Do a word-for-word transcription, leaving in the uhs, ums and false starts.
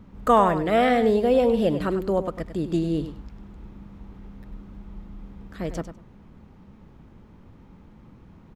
ก่อนหน้านี้ก็ยังเห็นทำตัวปกติดีใครจะ